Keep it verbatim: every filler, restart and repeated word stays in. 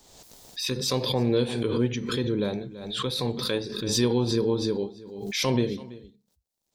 sept cent trente-neuf rue du Pré de l'Âne, soixante-treize, zéro zéro zéro, Chambéry.